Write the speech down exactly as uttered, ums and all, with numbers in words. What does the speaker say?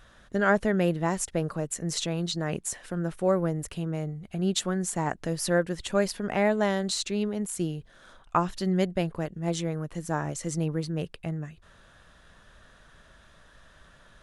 Then Arthur made vast banquets, and strange knights from the four winds came in, and each one sat, though served with choice from air, land, stream, and sea, often mid-banquet, measuring with his eyes his neighbour's make and might.